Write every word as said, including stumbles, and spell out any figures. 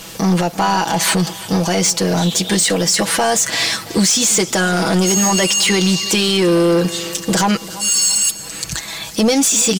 on va pas à fond, on reste un petit peu sur la surface, ou si c'est un, un événement d'actualité euh, drame. Et même si c'est